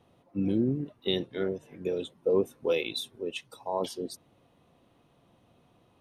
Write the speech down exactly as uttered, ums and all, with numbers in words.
Moon and Earth goes both ways, which causes